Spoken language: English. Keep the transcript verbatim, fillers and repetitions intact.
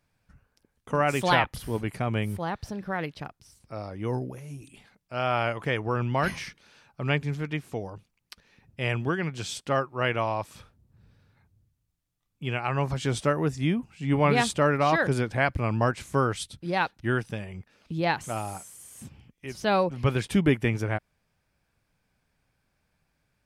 Karate Slaps. Chops will be coming. Slaps and Karate Chops. Uh, your way. Uh, okay, we're in March of nineteen fifty-four, and we're going to just start right off. You know, I don't know if I should start with you. You want to yeah, just start it off? Because sure. It happened on March first. Yep. Your thing. Yes. Uh, it, so, But there's two big things that happened.